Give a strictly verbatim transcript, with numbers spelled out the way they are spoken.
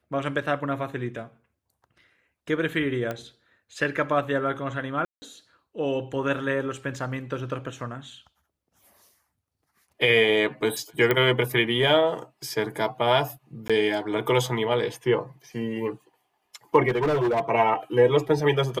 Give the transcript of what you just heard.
Vamos a empezar por una facilita. ¿Qué preferirías? ¿Ser capaz de hablar con los animales o poder leer los pensamientos de otras personas? Eh, pues yo creo que preferiría ser capaz de hablar con los animales, tío. Sí, porque tengo una duda. Para leer los pensamientos de otras